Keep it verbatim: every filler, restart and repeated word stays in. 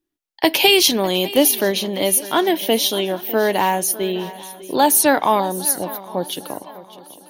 Occasionally, this version is unofficially referred as the Lesser Arms of Portugal.